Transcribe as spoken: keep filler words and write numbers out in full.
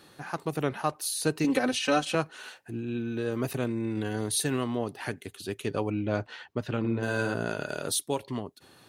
حط مثلا حط سيتنج على الشاشة مثلا سينما مود حقك زي كذا، ولا مثلا سبورت مود